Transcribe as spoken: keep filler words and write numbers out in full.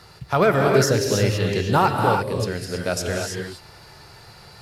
However, this explanation did not quell the concerns of investors.